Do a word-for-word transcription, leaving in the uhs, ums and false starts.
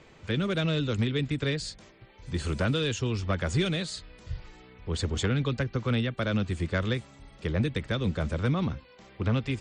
pleno verano del dos mil veintitrés, disfrutando de sus vacaciones, pues se pusieron en contacto con ella para notificarle que le han detectado un cáncer de mama. Una noticia